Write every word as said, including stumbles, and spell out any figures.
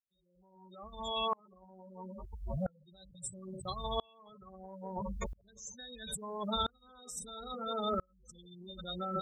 حضرت سلطانا تشنه تو هستم سینه دلم